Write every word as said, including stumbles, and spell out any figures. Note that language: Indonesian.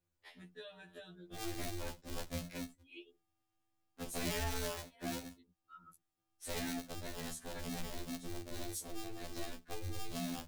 betul betul betul saya saya kepada sekarang dari ujung dari sampai aja kemudian